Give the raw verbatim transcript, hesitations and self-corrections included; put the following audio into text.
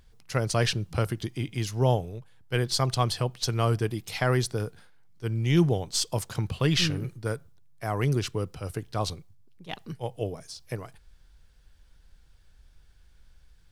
translation perfect is wrong, but it sometimes helps to know that it carries the the nuance of completion mm. that our English word perfect doesn't. Yeah. Always. Anyway.